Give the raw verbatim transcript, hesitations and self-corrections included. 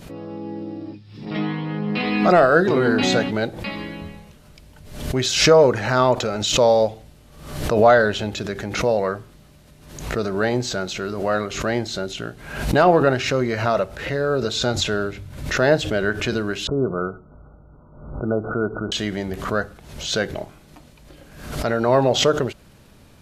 On our earlier segment, we showed how to install the wires into the controller for the rain sensor, the wireless rain sensor. Now we're going to show you how to pair the sensor transmitter to the receiver to make sure it's receiving the correct signal. Under normal circumstances,